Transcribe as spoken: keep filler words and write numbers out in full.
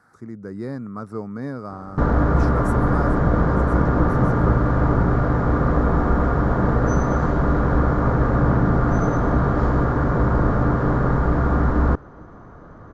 להתחיל להתדיין, מה זה אומר, של השפה הזאת.